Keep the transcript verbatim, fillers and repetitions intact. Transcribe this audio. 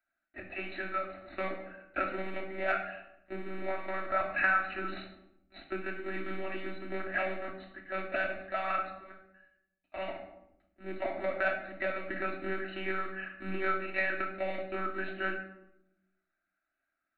It teaches us so as we're looking at when we want to learn about pastures. Specifically, we want to use the word elements because that is God's word. Um, we'll talk about that together because we're here near the end of Paul's third missionary